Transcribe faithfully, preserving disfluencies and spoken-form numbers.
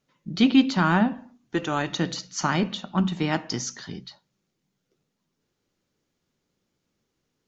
Digital bedeutet zeit- und wertdiskret.